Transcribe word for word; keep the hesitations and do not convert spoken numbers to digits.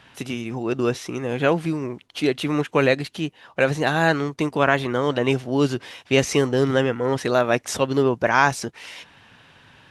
de roedor assim, né? Eu já ouvi um, ti- tive uns colegas que olhavam assim, ah, não tenho coragem não, dá nervoso, vem assim andando na minha mão, sei lá, vai que sobe no meu braço.